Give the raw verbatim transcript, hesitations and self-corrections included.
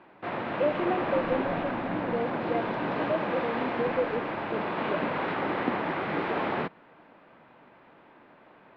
Es el autor de muchos libros y artículos en revistas de exposición.